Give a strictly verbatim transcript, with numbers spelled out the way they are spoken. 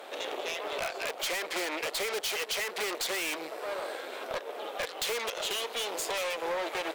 a champion, a team, a champion team, a team, champion team.